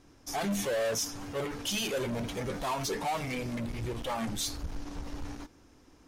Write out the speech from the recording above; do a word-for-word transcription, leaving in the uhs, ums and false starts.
And fairs were a key element in the town's economy in medieval times.